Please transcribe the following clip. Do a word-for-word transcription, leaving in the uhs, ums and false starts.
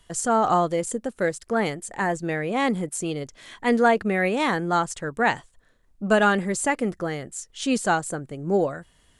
saw all this at the first glance, as Marianne had seen it, and like Marianne lost her breath. But on her second glance, she saw something more.